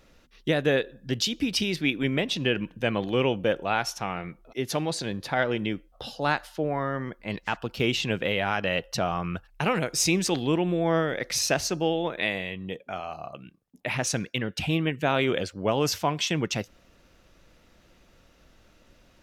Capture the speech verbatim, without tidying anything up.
Yeah, the the G P Ts, we, we mentioned it, them a little bit last time. It's almost an entirely new platform and application of A I that, um, I don't know, seems a little more accessible and um, has some entertainment value as well as function, which I